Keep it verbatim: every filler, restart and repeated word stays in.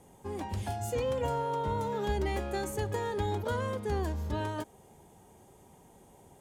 Si l'on renaît un certain nombre de fois.